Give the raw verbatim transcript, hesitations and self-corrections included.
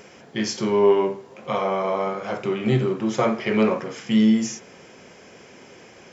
is to uh have to you need to do some payment of the fees